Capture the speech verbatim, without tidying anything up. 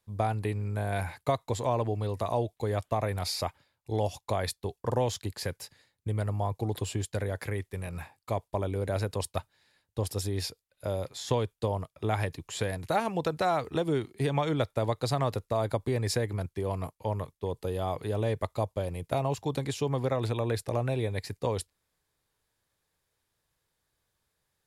bändin kakkosalbumilta Aukkoja tarinassa lohkaistu Roskikset, nimenomaan kulutushysteria kriittinen kappale, lyödään se tosta, tosta siis äh, soittoon lähetykseen. Tämähän muuten tämä levy hieman yllättää, vaikka sanoit, että aika pieni segmentti on, on tuota, ja, ja leipä kapea, niin tämä nousi kuitenkin Suomen virallisella listalla neljänneksi toista.